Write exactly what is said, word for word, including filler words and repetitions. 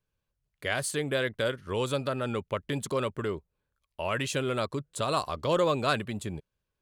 Casting director రోజంతా నన్ను పట్టించుకోనప్పుడు ఆడిషన్లో నాకు చాలా అగౌరవంగా అనిపించింది.